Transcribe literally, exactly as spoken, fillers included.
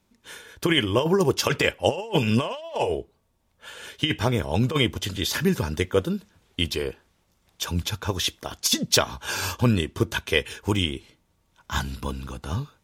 둘이 러블러브 절대. 오, 노! 이 방에 엉덩이 붙인 지 삼 일도 안 됐거든. 이제 정착하고 싶다. 진짜. 언니 부탁해. 우리 안 본 거다.